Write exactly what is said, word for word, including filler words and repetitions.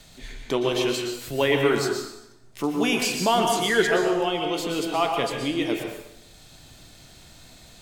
delicious flavors. For weeks, months, years, however long you've been listening to this podcast, we have